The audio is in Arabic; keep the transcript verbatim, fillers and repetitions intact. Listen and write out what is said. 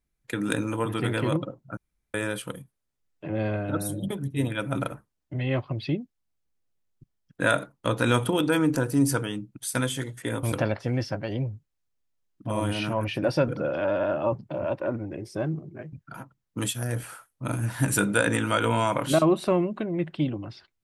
كده لان برضو ميتين كيلو. الاجابه قليله شويه. نفس آه الفكره تاني يا جدع، لا. مية وخمسين. لا، هو اللي مكتوب قدامي من ثلاثين ل سبعين، بس انا شاكك فيها من بصراحه. تلاتين ل سبعين. هو اه يعني مش انا هو مش حاسس. الأسد آه أط- أتقل من الإنسان ولا إيه؟ مش عارف. صدقني المعلومه ما لا اعرفش. بص، هو ممكن مية كيلو مثلا.